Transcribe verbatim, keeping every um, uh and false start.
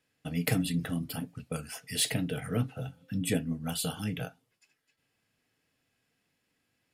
He comes in contact with both Iskandar Harappa and General Rasa Hyder.